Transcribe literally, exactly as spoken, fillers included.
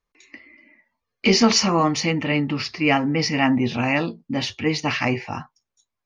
És el segon centre industrial més gran d'Israel després de Haifa.